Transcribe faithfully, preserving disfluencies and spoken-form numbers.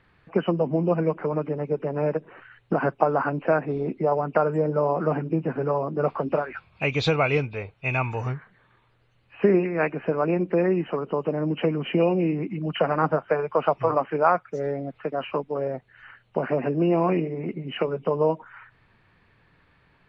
Que son dos mundos en los que uno tiene que tener las espaldas anchas y, y aguantar bien los, los envites de, lo, de los contrarios. Hay que ser valiente en ambos, ¿eh? Sí, hay que ser valiente y sobre todo tener mucha ilusión y, y muchas ganas de hacer cosas por la ciudad, que en este caso pues pues es el mío y, y sobre todo